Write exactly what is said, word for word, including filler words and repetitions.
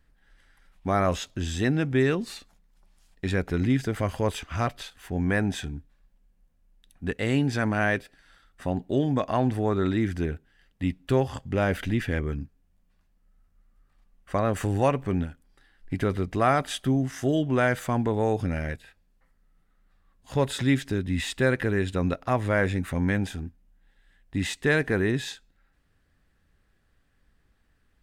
Maar als zinnebeeld is het de liefde van Gods hart voor mensen. De eenzaamheid van onbeantwoorde liefde die toch blijft liefhebben. Van een verworpene die tot het laatst toe vol blijft van bewogenheid. Gods liefde die sterker is dan de afwijzing van mensen. Die sterker is